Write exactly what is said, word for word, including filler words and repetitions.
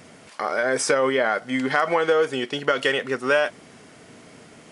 Uh, so yeah, if you have one of those and you're thinking about getting it because of that,